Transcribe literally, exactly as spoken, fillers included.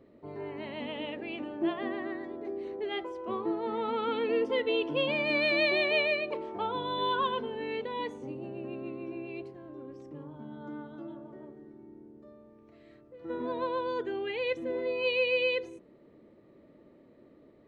Every lad that's born to be king over the sea to sky, though the waves leap